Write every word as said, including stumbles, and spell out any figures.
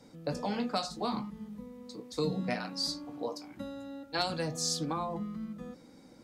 that only cost one to two gallons of water. Now that's small